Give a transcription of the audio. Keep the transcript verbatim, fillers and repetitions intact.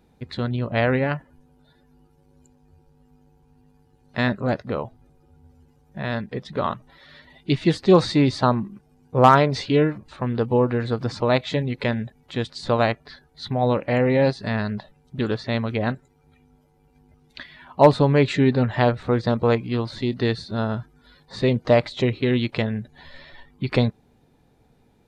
into a new area and let go, and it's gone. If you still see some lines here from the borders of the selection, you can just select smaller areas and do the same again. Also make sure you don't have, for example, like you'll see this uh, same texture here. You can you can